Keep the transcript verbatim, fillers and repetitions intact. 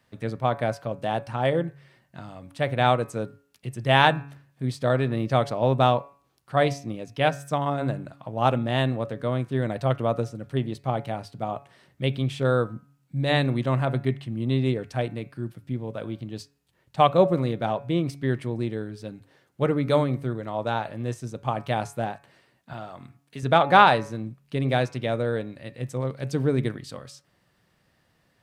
Like, there's a podcast called Dad Tired. Um, check it out. It's a it's a dad who started, and he talks all about Christ, and he has guests on and a lot of men, what they're going through. And I talked about this in a previous podcast about making sure men, we don't have a good community or tight-knit group of people that we can just talk openly about being spiritual leaders and what are we going through and all that. And this is a podcast that um, is about guys and getting guys together, and it's a, it's a really good resource.